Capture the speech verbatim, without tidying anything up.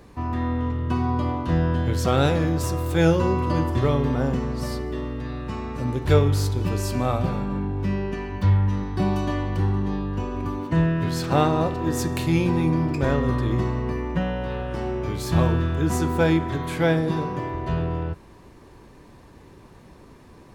His eyes are filled with romance and the ghost of a smile. His heart is a keening melody, whose hope is a vapor trail.